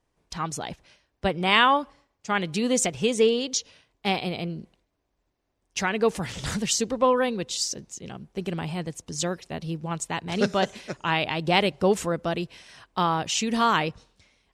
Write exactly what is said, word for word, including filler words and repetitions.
Tom's life. But now trying to do this at his age and, and, and trying to go for another Super Bowl ring, which, you know, I'm thinking in my head that's berserk that he wants that many, but I, I get it. Go for it, buddy. Uh, shoot high.